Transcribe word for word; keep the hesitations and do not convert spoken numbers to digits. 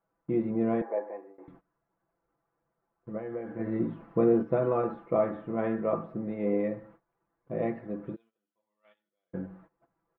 using your rainbow passage. The rainbow passage, when the sunlight strikes raindrops in the air, they act as a prism of a rainbow.